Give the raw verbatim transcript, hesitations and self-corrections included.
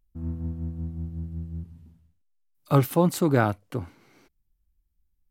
Alfonso Gatto.